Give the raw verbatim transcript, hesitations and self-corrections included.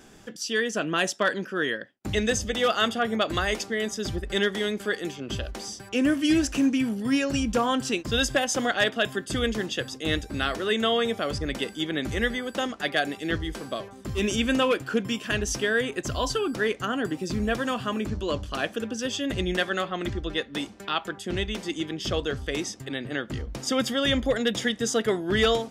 Series on My Spartan Career. In this video, I'm talking about my experiences with interviewing for internships. Interviews can be really daunting. So this past summer, I applied for two internships, and not really knowing if I was gonna get even an interview with them, I got an interview for both. And even though it could be kind of scary, it's also a great honor because you never know how many people apply for the position, and you never know how many people get the opportunity to even show their face in an interview. So it's really important to treat this like a real